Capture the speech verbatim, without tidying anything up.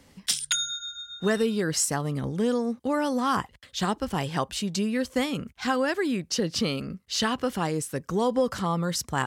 Whether you're selling a little or a lot, Shopify helps you do your thing, however you cha-ching. Shopify is the global commerce platform